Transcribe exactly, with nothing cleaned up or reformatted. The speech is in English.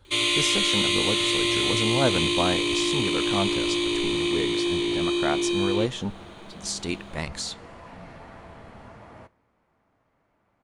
This session of the legislature was enlivened by a singular contest between Whigs and Democrats in relation to the state banks.